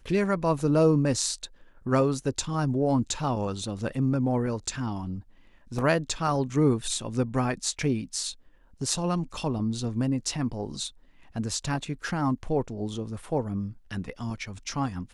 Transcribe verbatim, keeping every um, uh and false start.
Clear above the low mist rose the time-worn towers of the immemorial town, the red-tiled roofs of the bright streets, the solemn columns of many temples, and the statue-crowned portals of the Forum and the Arch of Triumph.